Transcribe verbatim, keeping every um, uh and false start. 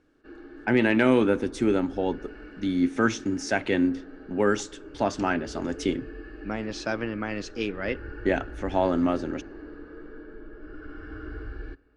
I mean, I know that the two of them hold the first and second worst plus minus on the team. Minus seven and minus eight, right? Yeah, for Hall and Muzzin.